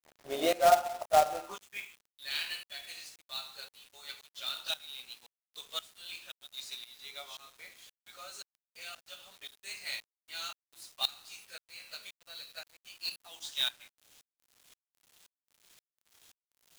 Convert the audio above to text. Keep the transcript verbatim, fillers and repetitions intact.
मिलेगा। और आपने कुछ भी लैंड एंड पैकेजेस की बात करनी हो या कुछ जानकारी लेनी हो तो पर्सनली हरमन से लीजिएगा वहाँ पे, बिकॉज जब हम मिलते हैं या उस बातचीत करते हैं तभी पता लगता है कि इन आउट्स क्या है।